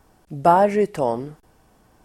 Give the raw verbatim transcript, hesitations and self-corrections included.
baryton,